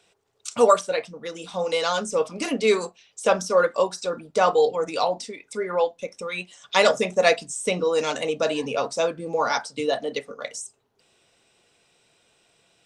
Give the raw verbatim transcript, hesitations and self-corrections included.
horse that I can really hone in on. So if I'm going to do some sort of Oaks Derby double or the all two, three-year-old pick three, I don't think that I could single in on anybody in the Oaks. I would be more apt to do that in a different race.